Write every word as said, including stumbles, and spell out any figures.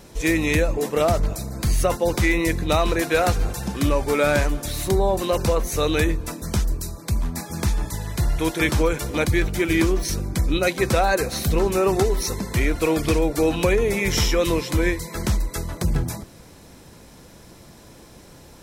Рождение у брата, за полтинник нам, ребята, но гуляем, словно пацаны. Тут рекой напитки льются, на гитаре струны рвутся, и друг другу мы еще нужны.